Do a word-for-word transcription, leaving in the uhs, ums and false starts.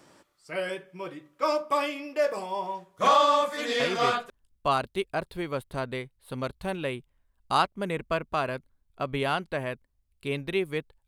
ਭਾਰਤੀ ਅਰਥਵਿਵਸਥਾ ਦੇ ਸਮਰਥਨ ਲਈ ਆਤਮਨਿਰਭਰ ਭਾਰਤ ਅਭਿਯਾਨ ਤਹਿਤ ਕੇਂਦਰੀ ਵਿੱਤ